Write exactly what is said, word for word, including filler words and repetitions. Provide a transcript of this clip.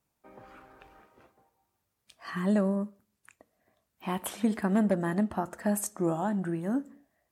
Hallo, herzlich willkommen bei meinem Podcast Raw and Real,